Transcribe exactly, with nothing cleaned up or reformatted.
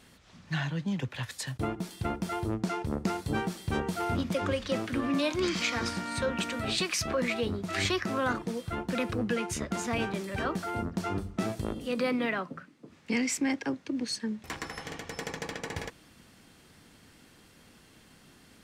Národní dopravce. Víte, kolik je průměrný čas součtu všech zpoždění, všech vlaků v republice za jeden rok? Jeden rok. Měli jsme jet autobusem.